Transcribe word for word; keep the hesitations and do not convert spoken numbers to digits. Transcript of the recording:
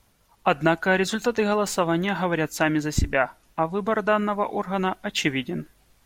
Однако результаты голосования говорят сами за себя, а выбор данного органа очевиден.